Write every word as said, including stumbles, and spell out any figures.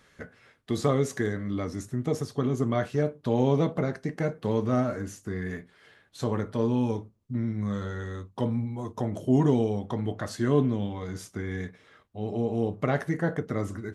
Tú sabes que en las distintas escuelas de magia, toda práctica, toda, este, sobre todo mm, eh, con- conjuro o convocación o, este, o, o- o práctica que, tras-